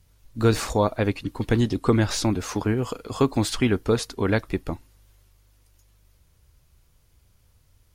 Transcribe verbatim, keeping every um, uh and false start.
Godefroy, avec une compagnie de commerçants de fourrures, reconstruit le poste au lac Pépin.